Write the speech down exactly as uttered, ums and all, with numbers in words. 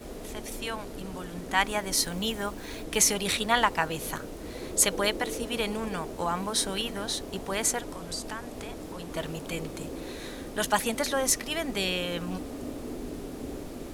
percepción involuntaria de sonido que se origina en la cabeza. Se puede percibir en uno o ambos oídos y puede ser constante o intermitente. Los pacientes lo describen de